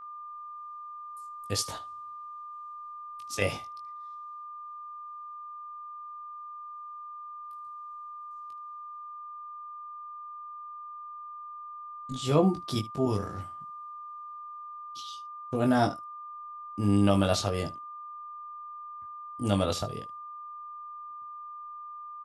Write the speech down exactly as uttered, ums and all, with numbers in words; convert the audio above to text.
Esta. Sí. Yom Kippur. Suena... No me la sabía. No me la sabía.